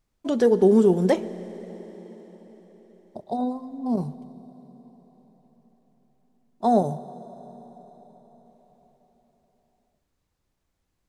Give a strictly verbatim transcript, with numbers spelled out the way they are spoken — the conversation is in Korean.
도 되고 너무 좋은데? 어, 어.